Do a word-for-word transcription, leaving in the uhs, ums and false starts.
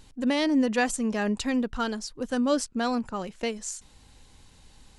The man in the dressing gown turned upon us with a most melancholy face.